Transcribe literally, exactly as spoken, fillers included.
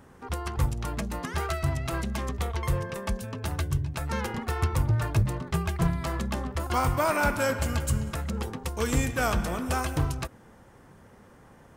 Babara de tutu, oyinda monla.